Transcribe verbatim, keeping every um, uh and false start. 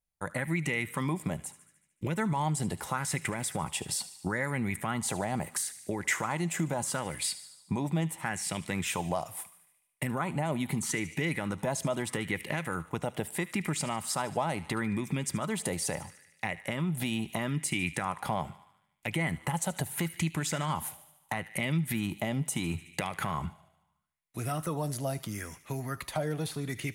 every day from Movement. Whether mom's into classic dress watches, rare and refined ceramics, or tried and true bestsellers, Movement has something she'll love. And right now you can save big on the best Mother's Day gift ever with up to fifty percent off site-wide during Movement's Mother's Day sale at M V M T dot com. Again, that's up to fifty percent off at M V M T dot com. Without the ones like you, who work tirelessly to keep